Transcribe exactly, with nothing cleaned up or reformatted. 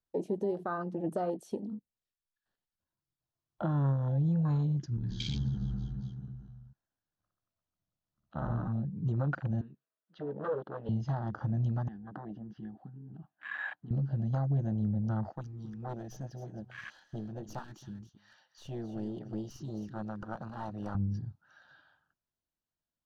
委屈对方就是在一起呢？呃，因为怎么说？呃，你们可能就那么多年下来，可能你们两个都已经结婚了，你们可能要为了你们的婚姻，为了甚至为了你们的家庭，去维维系一个那个恩爱的样子。